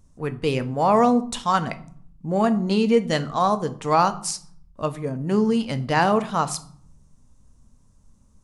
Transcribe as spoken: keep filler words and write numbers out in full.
would be a moral tonic, more needed than all the draughts of your newly endowed hospital.